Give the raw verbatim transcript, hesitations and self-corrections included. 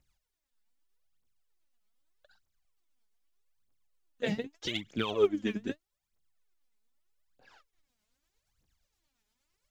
Evet, keyifli olabilirdi.